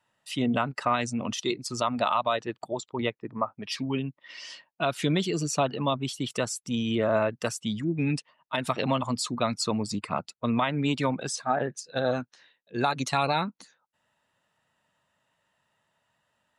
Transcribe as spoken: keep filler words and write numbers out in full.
vielen Landkreisen und Städten zusammengearbeitet, Großprojekte gemacht mit Schulen. Äh, für mich ist es halt immer wichtig, dass die, äh, dass die Jugend einfach immer noch einen Zugang zur Musik hat. Und mein Medium ist halt äh, La Guitarra.